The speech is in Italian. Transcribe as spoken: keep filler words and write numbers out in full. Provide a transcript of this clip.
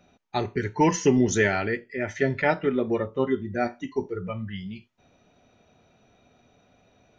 Al percorso museale è affiancato il laboratorio didattico per bambini